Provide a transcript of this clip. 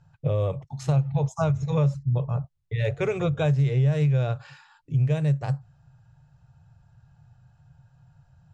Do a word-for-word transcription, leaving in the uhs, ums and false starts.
어, 폭삭 폭삭 속았 뭐, 아, 예, 그런 것까지 에이아이가 인간의 따